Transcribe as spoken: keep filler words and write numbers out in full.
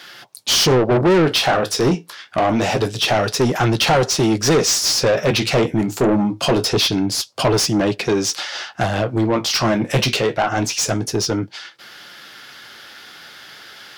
Sure, well, we're a charity. I'm the head of the charity, and the charity exists to educate and inform politicians, policymakers. Uh, we want to try and educate about anti-Semitism.